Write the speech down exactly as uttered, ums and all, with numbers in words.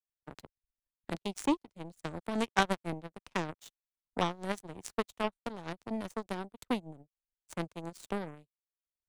and he seated himself on the other end of the couch, while Leslie switched off the light and nestled down between them, scenting a story.